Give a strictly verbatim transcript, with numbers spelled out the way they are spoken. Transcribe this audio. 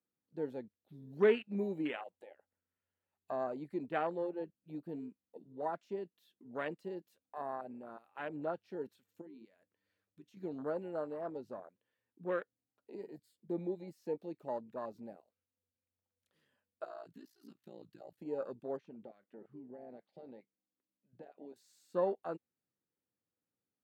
There's a great movie out there. Uh, you can download it. You can watch it, rent it on, uh, I'm not sure it's free yet, but you can rent it on Amazon, where it's the movie's simply called Gosnell. Uh, this is a Philadelphia abortion doctor who ran a clinic that was so un-